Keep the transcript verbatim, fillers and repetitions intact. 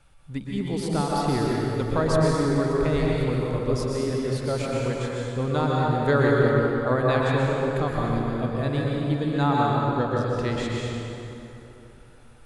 The evil stops here. The price may be worth paying for the publicity and discussion which, though not invariable, are a natural accompaniment of any, even nominal, representation.